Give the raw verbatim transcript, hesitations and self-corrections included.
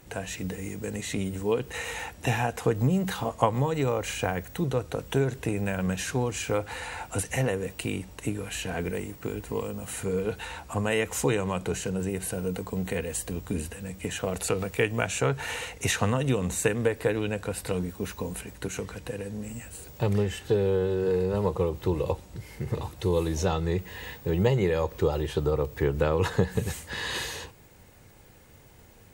idejében is így volt. Tehát, hogy mintha a magyarság tudata, történelme, sorsa az eleve két igazságra épült volna föl, amelyek folyamatosan az évszázadokon keresztül küzdenek és harcolnak egymással, és ha nagyon szembe kerülnek, az tragikus konfliktusokat eredményez. Most nem akarok túl aktualizálni, de hogy mennyire aktuális a darab például.